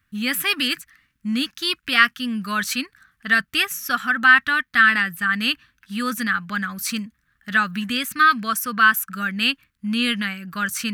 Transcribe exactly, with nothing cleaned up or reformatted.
यसैबीच Nikki packing गर्छिन् र त्यस सहरबाट टाढा जाने योजना बनाउँछिन् र विदेशमा बसोबास गर्ने निर्णय गर्छिन्।